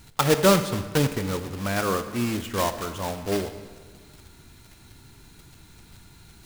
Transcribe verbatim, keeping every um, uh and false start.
I had done some thinking over the matter of eavesdroppers on board.